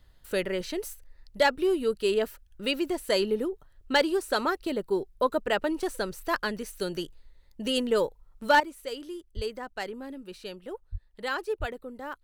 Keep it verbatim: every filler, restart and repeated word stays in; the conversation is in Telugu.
ఫెడరేషన్స్, డబ్ల్యూయూకేఎఫ్ వివిధ శైలులు మరియు సమాఖ్యలకు ఒక ప్రపంచ సంస్థ అందిస్తుంది, దీనిలో వారి శైలి లేదా పరిమాణం విషయంలో రాజీ పడకుండా.